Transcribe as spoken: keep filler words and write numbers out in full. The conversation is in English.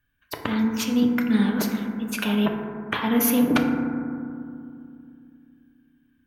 splanchnic nerves which carry parasympathetic